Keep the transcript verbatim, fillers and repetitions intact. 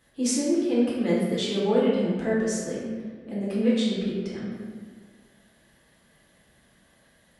He soon became convinced that she avoided him purposely, and the conviction piqued him.